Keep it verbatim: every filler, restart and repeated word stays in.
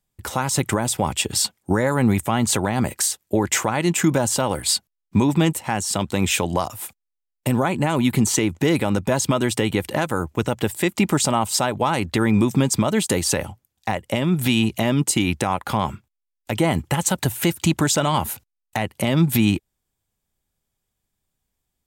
Classic dress watches, rare and refined ceramics, or tried and true bestsellers, Movement has something she'll love. And right now you can save big on the best Mother's Day gift ever with up to fifty percent off site-wide during Movement's Mother's Day sale at M V M T dot com. Again, that's up to fifty percent off at M V.